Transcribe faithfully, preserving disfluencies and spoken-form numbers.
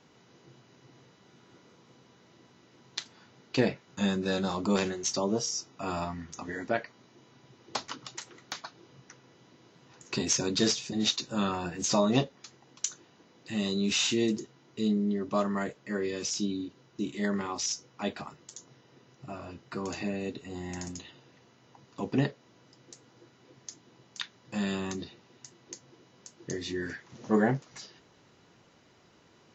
Okay, and then I'll go ahead and install this. Um, I'll be right back. Okay, so I just finished uh, installing it, and you should, in your bottom right area, see the AirMouse icon. Uh, go ahead and open it, and there's your program.